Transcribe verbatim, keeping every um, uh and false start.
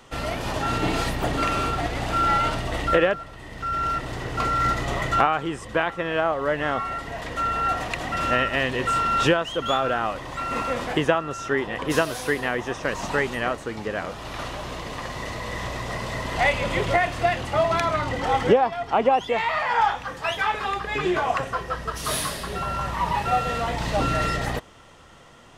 Hey, Dad. Uh, he's backing it out right now. And, and it's just about out. He's on the street. He's on the street now. He's just trying to straighten it out so he can get out. Hey, did you catch that toe out on, on video? Yeah, I got you. Yeah! I got it on video! I know they like stuff like that.